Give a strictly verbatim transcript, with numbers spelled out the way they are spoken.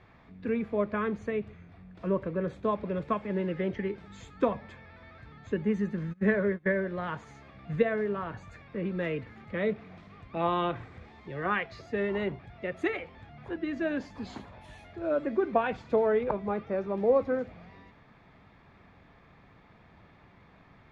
three, four times, say, oh, look, I'm gonna stop, I'm gonna stop, and then eventually stopped. So this is the very, very last, very last that he made, okay? Uh, you're right, so then that's it. So this is uh, the goodbye story of my Tesla motor.